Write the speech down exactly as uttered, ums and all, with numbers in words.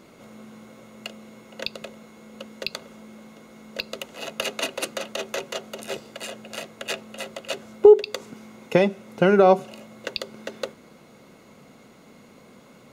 Boop. Okay, turn it off.